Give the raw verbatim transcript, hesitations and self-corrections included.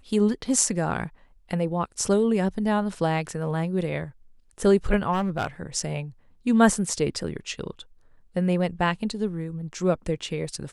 He lit his cigar, and they walked slowly up and down the flags in the languid air, till he put an arm about her, saying, "You mustn't stay till you're chilled." Then they went back into the room and drew up their chairs to the